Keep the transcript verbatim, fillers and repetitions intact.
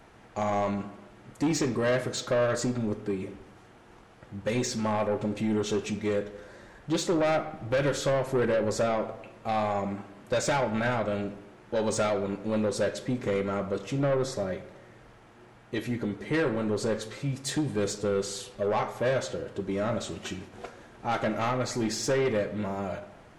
Um, decent graphics cards, even with the base model computers that you get. Just a lot better software that was out, um, that's out now than what was out when Windows X P came out. But you notice, like, if you compare Windows X P to Vista, it's a lot faster, to be honest with you. I can honestly say that my